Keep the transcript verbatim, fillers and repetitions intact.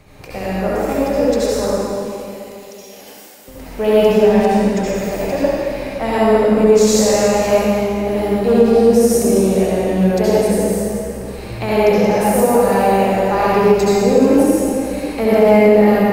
uh, rod effect, which is called radial neutral effect, um, which uh, can uh, induce the uh, neurogenesis. And uh, so I applied it to humans, and then